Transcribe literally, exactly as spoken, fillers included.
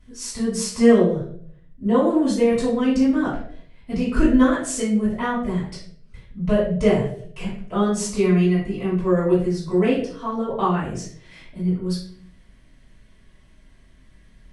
stood still. No one was there to wind him up, and he could not sing without that. But Death kept on staring at the emperor with his great hollow eyes, and it was